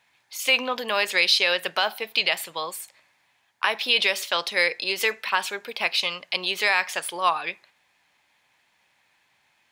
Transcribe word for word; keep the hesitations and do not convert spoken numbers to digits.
signal-to-noise ratio is above fifty decibels, I P address filter, user password protection, and user access log.